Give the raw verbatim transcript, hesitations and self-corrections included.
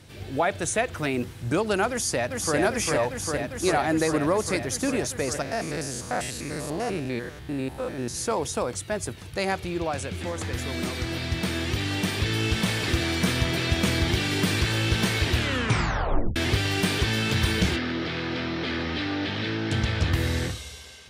wipe the set clean, build another set for set, another show, for, set, you know, and they would rotate their studio space like that. It's so, so expensive. They have to utilize that floor space over and over again.